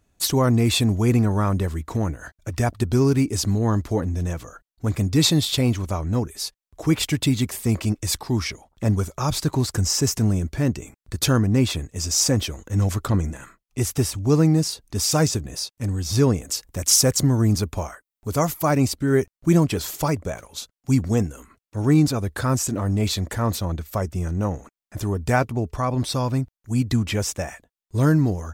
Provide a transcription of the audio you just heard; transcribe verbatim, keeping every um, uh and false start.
To our nation waiting around every corner, adaptability is more important than ever. When conditions change without notice, quick strategic thinking is crucial. And with obstacles consistently impending, determination is essential in overcoming them. It's this willingness, decisiveness, and resilience that sets Marines apart. With our fighting spirit, we don't just fight battles, we win them. Marines are the constant our nation counts on to fight the unknown. And through adaptable problem solving, we do just that. Learn more